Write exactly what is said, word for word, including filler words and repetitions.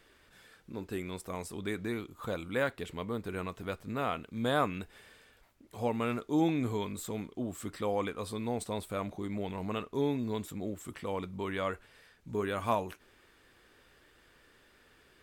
någonting någonstans. Och det, det är självläkare, så man behöver inte röna till veterinären. Men har man en ung hund som oförklarligt, alltså någonstans fem sju månader, har man en ung hund som oförklarligt börjar, börjar halt.